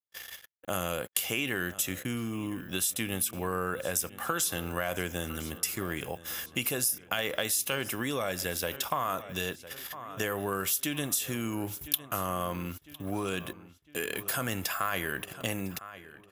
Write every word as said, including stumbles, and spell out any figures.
uh, cater to who the students were as a person rather than the material. Because I, I started to realize as I taught that there were students who um, would uh, come in tired, and